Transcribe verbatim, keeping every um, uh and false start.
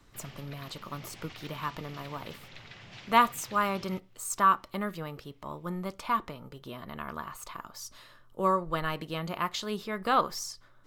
something magical and spooky to happen in my life. That's why I didn't stop interviewing people when the tapping began in our last house, or when I began to actually hear ghosts,